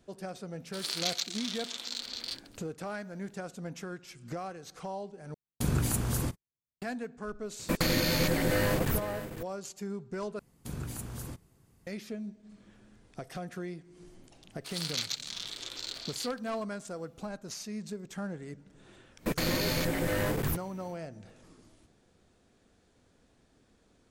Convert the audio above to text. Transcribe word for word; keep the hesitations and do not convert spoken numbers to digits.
Old Testament church left Egypt to the time the New Testament church, God is called and the intended purpose of God was to build a nation, a country, a kingdom, with certain elements that would plant the seeds of eternity with no, no end.